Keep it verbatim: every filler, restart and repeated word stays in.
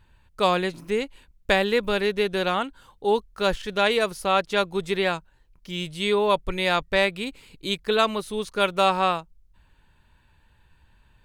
College दे पैह्‌ले ब'रे दे दुरान ओह् कश्टदाई अवसाद चा गुजरेआ की जे ओह् अपने आपै गी इक्कला मसूस करदा हा।